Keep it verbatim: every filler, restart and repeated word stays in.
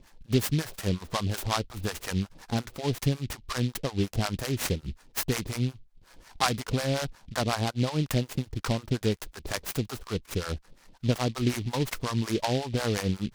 dismissed him from his high position and forced him to print a recantation, stating, "I declare that I have no intention to contradict the text of the Scripture, that I believe most firmly all therein